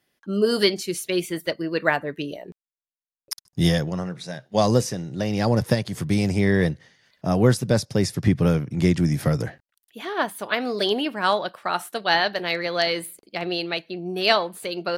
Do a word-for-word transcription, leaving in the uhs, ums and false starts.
move into spaces that we would rather be in. Yeah, one hundred percent. Well, listen, Lainey, I want to thank you for being here. And uh, where's the best place for people to engage with you further? Yeah, so I'm Lainey Rowell across the web. And I realize, I mean, Mike, you nailed saying both